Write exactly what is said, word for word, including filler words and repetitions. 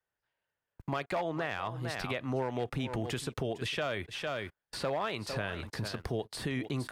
My goal now is to get more and more people to support the show. So I, in turn, can support two